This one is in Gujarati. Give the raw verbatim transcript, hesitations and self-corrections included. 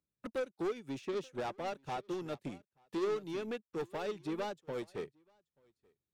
પર કોઈ વિશેષ વ્યાપાર ખાતું નથી. તેઓ નિયમિત પ્રોફાઇલ જેવા જ હોય છે.